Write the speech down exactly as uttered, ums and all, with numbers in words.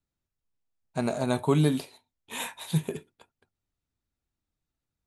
انا انا كل اللي